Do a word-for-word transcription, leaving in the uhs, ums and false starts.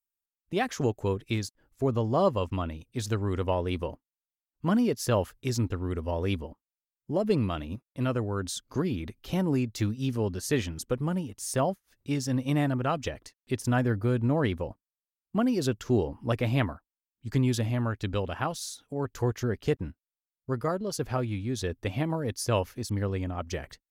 The actual quote is, "For the love of money is the root of all evil." Money itself isn't the root of all evil. Loving money, in other words, greed, can lead to evil decisions, but money itself is an inanimate object. It's neither good nor evil. Money is a tool, like a hammer. You can use a hammer to build a house or torture a kitten. Regardless of how you use it, the hammer itself is merely an object.